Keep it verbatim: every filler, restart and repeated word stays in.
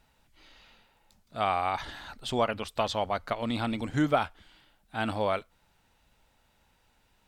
ää, suoritustasoa, vaikka on ihan niin kuin hyvä N H L